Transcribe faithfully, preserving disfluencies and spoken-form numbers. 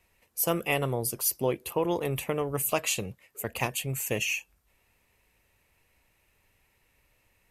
Some animals exploit total internal reflection for catching fish.